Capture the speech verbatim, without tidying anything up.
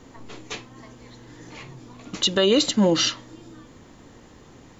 У тебя есть муж?